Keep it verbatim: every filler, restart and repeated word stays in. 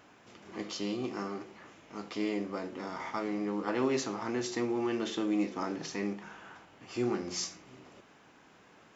okay uh okay but uh, how in the other ways of understand women also we need to understand humans